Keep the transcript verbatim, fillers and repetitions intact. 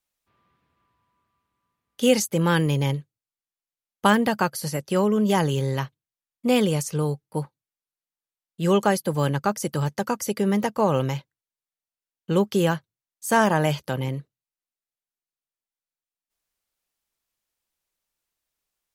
Kirsti Manninen. Panda-kaksoset joulun jäljillä. Neljäs luukku. Julkaistu vuonna kaksituhattakaksikymmentäkolme. Lukija Saara Lehtonen.